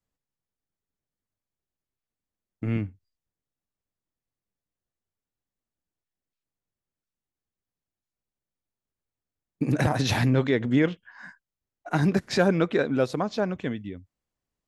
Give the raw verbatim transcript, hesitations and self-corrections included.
امم. شاحن نوكيا كبير؟ عندك شاحن نوكيا لو سمحت، شاحن نوكيا ميديوم.